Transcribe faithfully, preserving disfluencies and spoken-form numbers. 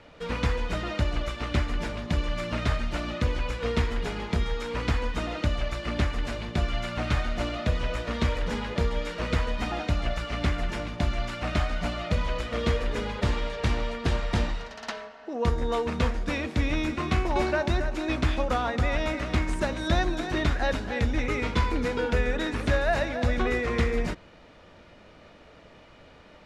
والله ودبت فيه وخدتني بحور عينيه، سلمت القلب ليه من غير ازاي وليه.